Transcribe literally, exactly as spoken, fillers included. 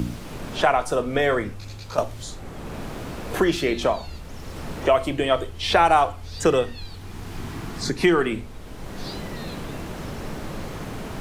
Shout out to the married couples. Appreciate y'all. Y'all keep doing y'all thing. Shout out to the security